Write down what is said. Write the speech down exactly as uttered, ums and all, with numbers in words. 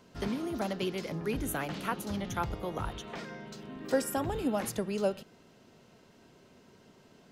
the newly renovated and redesigned Catalina Tropical Lodge. For someone who wants to relocate